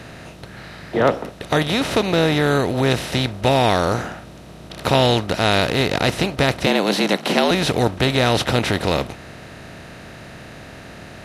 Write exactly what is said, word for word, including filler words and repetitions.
Yep. Are you familiar with the bar called, uh, I think back then it was either Kelly's or Big Al's Country Club?